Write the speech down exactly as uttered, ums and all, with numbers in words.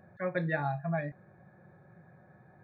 เก้ากันยาทำไม